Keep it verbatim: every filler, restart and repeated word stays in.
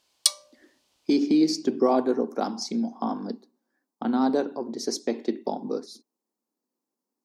He is the brother of Ramzi Mohammed, another of the suspected bombers.